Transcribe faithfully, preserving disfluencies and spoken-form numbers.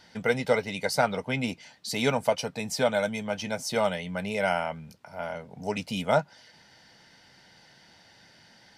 L'imprenditore ti dica: Sandro, quindi se io non faccio attenzione alla mia immaginazione in maniera uh, volitiva,